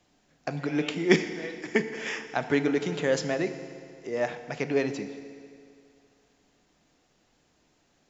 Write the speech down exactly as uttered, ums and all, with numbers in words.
I'm good looking. I'm pretty good looking, charismatic. Yeah, I can do anything.